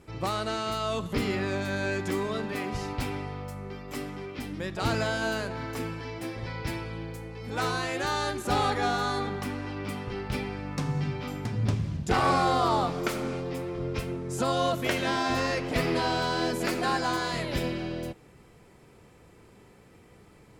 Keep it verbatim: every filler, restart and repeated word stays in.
waren auch wir, du und ich, mit allen kleinen Sorgen. Doch so viele Kinder sind allein.